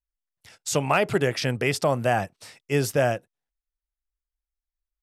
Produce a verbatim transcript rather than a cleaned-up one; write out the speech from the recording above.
So my prediction based on that is that